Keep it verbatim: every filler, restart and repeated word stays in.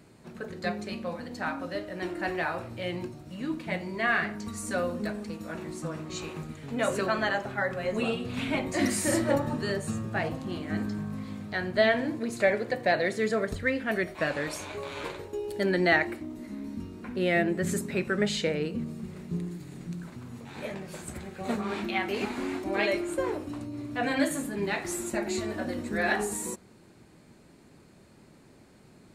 put the duct tape over the top of it and then cut it out. And you cannot sew duct tape on your sewing machine. No, so we found that out the hard way as we well. We had to sew this by hand. And then we started with the feathers. There's over three hundred feathers in the neck. And this is paper mache. And this is going to go on Abby. Like so. And then this is the next section of the dress.